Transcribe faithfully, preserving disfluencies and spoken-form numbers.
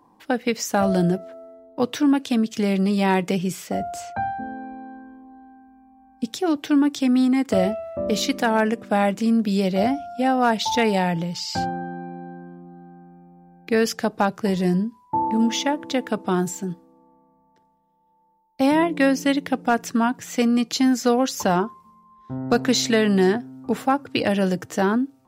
hafif sallanıp oturma kemiklerini yerde hisset. İki oturma kemiğine de eşit ağırlık verdiğin bir yere yavaşça yerleş. Göz kapakların yumuşakça kapansın. Eğer gözleri kapatmak senin için zorsa, bakışlarını ufak bir aralıktan